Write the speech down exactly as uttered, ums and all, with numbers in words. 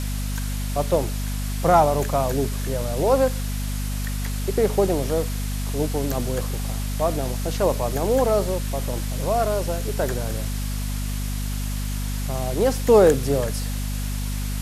Потом правая рука луп, левая ловит. И переходим уже к лупу на обоих руках. По одному. Сначала по одному разу, потом по два раза и так далее. Не стоит делать